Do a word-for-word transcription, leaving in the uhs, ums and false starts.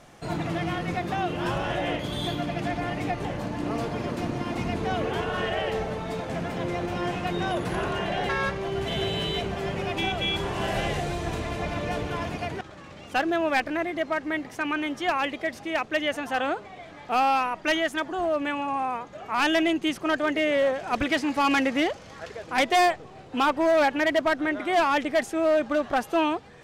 Sir మేము veterinary డిపార్ట్మెంట్కి సంబంధించి ఆల్ టికెట్స్కి అప్లై చేసాం సార్. అప్లై చేసినప్పుడు మేము ఆన్లైన్ నుంచి తీసుకున్నటువంటి అప్లికేషన్ ఫామ్ అండి ఇది. అయితే మాకు వెటనరీ డిపార్ట్మెంట్కి ఆల్ టికెట్స్ ఇప్పుడు ప్రస్తుతం